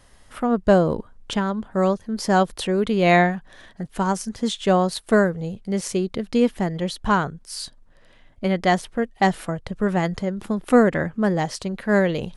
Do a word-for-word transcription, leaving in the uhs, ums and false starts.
From a bow, Cham hurled himself through the air and fastened his jaws firmly in the seat of the offender's pants, in a desperate effort to prevent him from further molesting Curly.